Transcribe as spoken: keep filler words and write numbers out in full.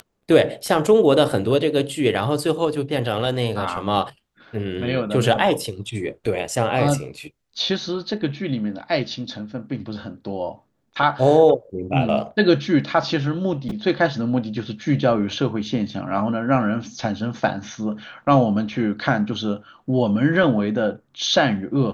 对，像中国的很多这个剧，然后最后就变成了那个什啊，么，嗯，没有的，就是爱没有的情剧，对，像爱啊。情剧。其实这个剧里面的爱情成分并不是很多哦，它哦，明白嗯，了。这个剧它其实目的最开始的目的就是聚焦于社会现象，然后呢，让人产生反思，让我们去看就是我们认为的善与恶。